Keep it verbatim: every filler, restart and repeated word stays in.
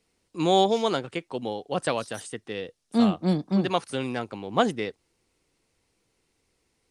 もうほんまなんか結構もうわちゃわちゃしててさ、うんうんうん、でまあ普通になんかもうマジで